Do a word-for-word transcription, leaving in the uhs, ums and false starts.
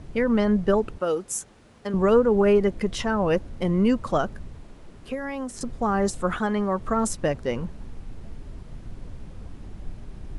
Here men built boats and rowed away to Keechawik and Nukluk, carrying supplies for hunting or prospecting.